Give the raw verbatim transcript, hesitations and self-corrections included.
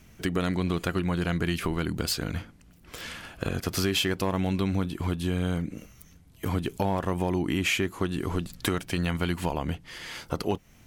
Nem gondolták, hogy magyar ember így fog velük beszélni. Tehát az éhséget arra mondom, hogy, hogy, hogy arra való éhség, hogy, hogy történjen velük valami. Tehát ott